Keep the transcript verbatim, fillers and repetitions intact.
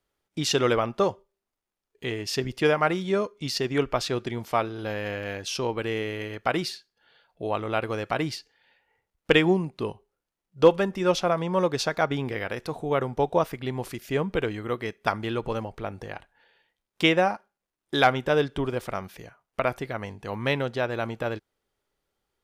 y se lo levantó. Eh, se vistió de amarillo y se dio el paseo triunfal eh, sobre París, o a lo largo de París. Pregunto, dos veintidós ahora mismo lo que saca Vingegaard. Esto es jugar un poco a ciclismo ficción, pero yo creo que también lo podemos plantear. Queda la mitad del Tour de Francia, prácticamente, o menos ya de la mitad del